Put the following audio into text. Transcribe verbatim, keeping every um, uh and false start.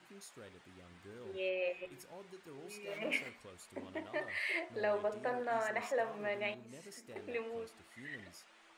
looking straight at the young girl. Yeah. It's odd that they're all standing so close to one another. لو بطلنا نحلم نعيش في الموت